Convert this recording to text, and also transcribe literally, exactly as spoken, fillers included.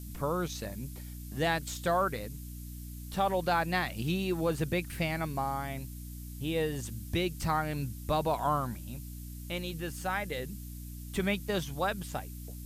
person that started Tuttle dot net. He was a big fan of mine. He is big time Bubba Army. And he decided to make this website.